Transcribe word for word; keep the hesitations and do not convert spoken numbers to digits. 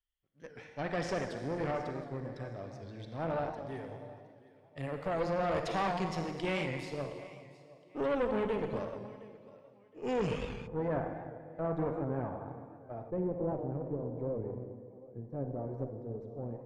like I said, it's really hard to record Nintendo because there's not a lot to do. And it requires a lot of talking to the game, so a little bit more difficult. Well, yeah, that'll do it for now. Uh, thank you for watching. I hope you all enjoyed Nintendo up until this point.